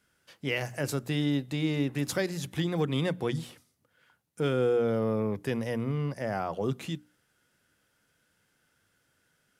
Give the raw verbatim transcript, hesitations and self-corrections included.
Ja, altså det, det, det er tre discipliner, hvor den ene er brie, øh, den anden er rødkit,